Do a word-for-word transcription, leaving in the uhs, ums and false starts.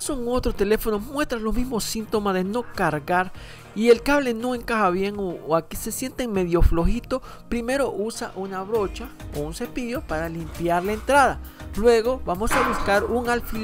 En otros teléfonos muestra los mismos síntomas de no cargar y el cable no encaja bien o, o aquí se sienten medio flojito. Primero usa una brocha o un cepillo para limpiar la entrada. Luego vamos a buscar un alfiler